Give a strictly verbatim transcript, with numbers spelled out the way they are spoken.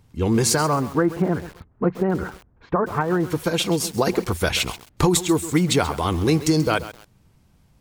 You'll miss out on great candidates like Sandra. Start hiring professionals like a professional. Post your free job on linkedin dot com.